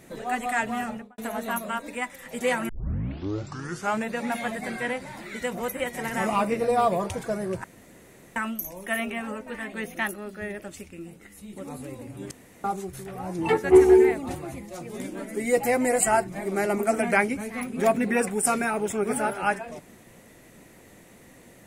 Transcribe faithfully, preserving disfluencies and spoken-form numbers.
कभी काल में हमने समझना प्राप्त किया, इसलिए हम सामने भी अपना प्रदर्शन करे, इसे बहुत ही अच्छा लग रहा है। आगे के लिए आप और कुछ करेंगे? हम करेंगे और कुछ कोई कान को करेगा तब सीखेंगे। तो ये थे मेरे साथ महिला मंगल दल डांगी जो अपनी वेशभूषा में आभूषणों के साथ आज